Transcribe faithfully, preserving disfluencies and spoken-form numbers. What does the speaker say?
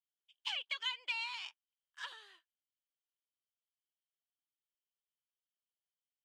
말도 안 돼! 아.